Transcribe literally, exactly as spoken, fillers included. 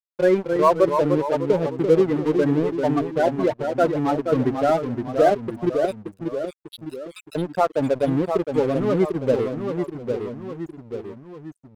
Robert ಅನ್ನು ಪತ್ತೆ ಹಚ್ಚಿದರು ಎಂಬುದನ್ನು ತಮ್ಮ ಖ್ಯಾತಿಯ ಹಾಗಾಗಿ ಮಾಡಿಕೊಂಡಿದ್ದ ತಂಡದ ನೇತೃತ್ವವನ್ನು ವಹಿಸಿದ್ದರು.